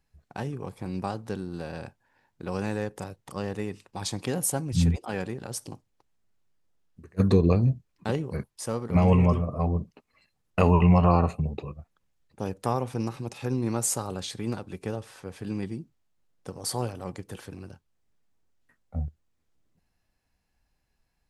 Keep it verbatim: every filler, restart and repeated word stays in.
ايوه كان بعد ال الاغنيه اللي هي بتاعت اه يا ليل، عشان كده سمت مم. شيرين اه يا ليل اصلا. بجد والله. ايوه بسبب انا اول الاغنيه دي. مره اول اول مره اعرف الموضوع ده. طيب تعرف ان احمد حلمي مثل على شيرين قبل كده في فيلم ليه؟ تبقى صايع لو جبت الفيلم ده.